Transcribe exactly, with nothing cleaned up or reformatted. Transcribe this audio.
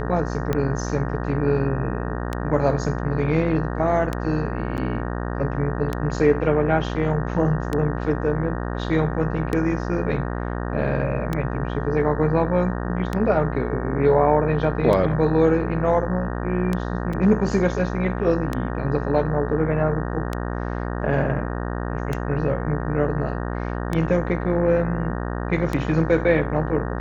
Claro, sempre, sempre tive, guardava sempre o meu dinheiro de parte e quando, quando comecei a trabalhar cheguei a um ponto, lembro perfeitamente, cheguei a um ponto em que eu disse, bem, uh, mãe, temos que fazer alguma coisa ao banco porque isto não dá, porque eu à ordem já tenho claro. um valor enorme que isto, eu não consigo gastar este dinheiro todo e estamos a falar na altura ganhava pouco, uh, os meus primeiros ordenados. E então o que é que eu, um, o que é que eu fiz? Fiz um P P R na altura.